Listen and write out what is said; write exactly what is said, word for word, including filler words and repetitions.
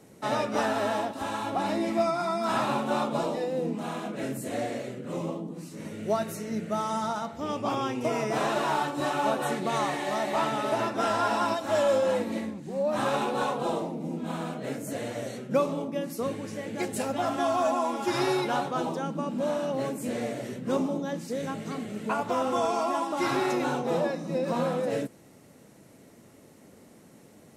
Watiba pabanye, watiba pabanye, no mugen so busega tabamongi, la banja bamongi, no mungal sela kambi abamongi.